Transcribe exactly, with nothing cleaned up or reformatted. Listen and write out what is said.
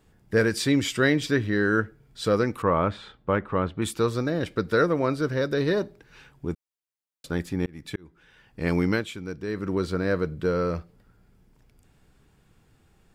that it seems strange to hear Southern Cross by Crosby, Stills, and Nash, but they're the ones that had the hit with nineteen eighty-two. And we mentioned that David was an avid uh,